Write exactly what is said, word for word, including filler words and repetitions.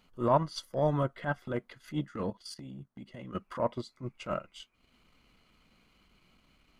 Lond's former Catholic cathedral see became a Protestant church.